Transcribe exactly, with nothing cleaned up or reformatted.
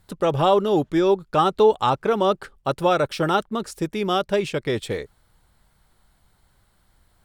પ્રભાવનો ઉપયોગ કાં તો આક્રમક અથવા રક્ષણાત્મક સ્થિતિમાં થઈ શકે છે.